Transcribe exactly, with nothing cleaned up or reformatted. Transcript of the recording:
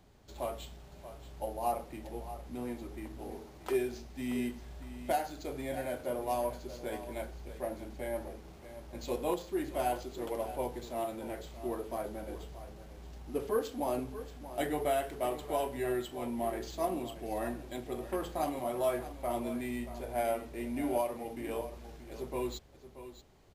touched a lot of people, millions of people, is the facets of the internet that allow us to stay connected to friends and family. And so those three facets are what I'll focus on in the next four to five minutes. The first one, I go back about twelve years when my son was born, and for the first time in my life found the need to have a new automobile as opposed